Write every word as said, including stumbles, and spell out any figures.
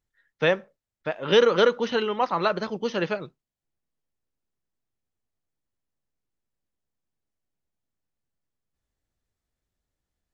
فاهم؟ فغير غير الكشري اللي من المطعم، لا بتاكل كشري فعلا.